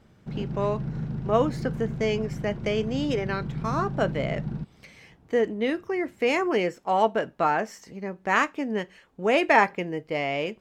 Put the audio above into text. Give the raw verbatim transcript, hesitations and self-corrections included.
people most of the things that they need. And on top of it, the nuclear family is all but bust. You know, back in the, way back in the day,